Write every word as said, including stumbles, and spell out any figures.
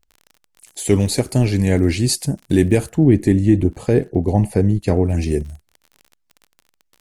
Selon certains généalogistes, les Berthoux étaient liés de près aux grandes familles carolingiennes.